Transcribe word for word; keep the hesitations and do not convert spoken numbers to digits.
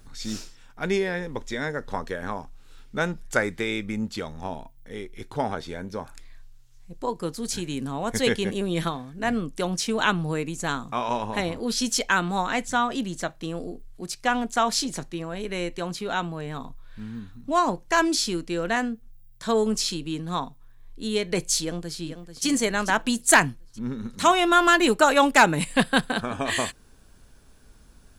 是啊，你目前啊，甲看起来吼，咱在地民众吼，诶诶看法是安怎？报告主持人吼，我最近因为吼，咱有中秋暗会，你知道？哦哦嘿，有时一暗吼爱走一二十场，有有一天走四十场的迄个中秋暗会吼。嗯。我有感受到咱桃园市民吼，伊的热情就是真侪人在比赞。嗯。桃园妈妈，你有够勇敢的。